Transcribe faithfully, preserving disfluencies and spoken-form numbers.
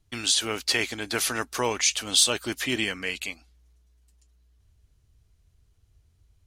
seems to have taken a different approach to encyclopedia making.